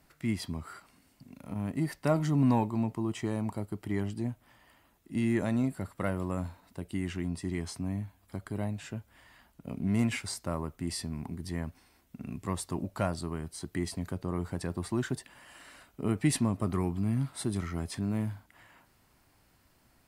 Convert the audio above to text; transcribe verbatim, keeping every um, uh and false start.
к письмах. Их также много мы получаем, как и прежде, и они, как правило, такие же интересные, как и раньше. Меньше стало писем, где просто указывается песня, которую хотят услышать. Письма подробные, содержательные.